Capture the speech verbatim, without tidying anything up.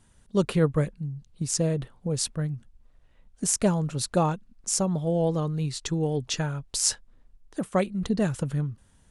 "Look here, Breton," he said, whispering. "The scoundrel's got some hold on these two old chaps. They're frightened to death of him.